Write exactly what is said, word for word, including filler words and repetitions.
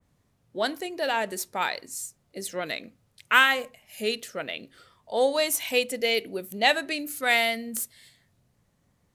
One thing that I despise is running. I hate running. Always hated it. We've never been friends.